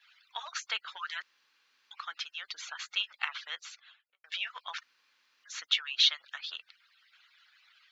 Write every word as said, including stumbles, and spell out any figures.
All stakeholders will continue to sustain efforts in view of the situation ahead.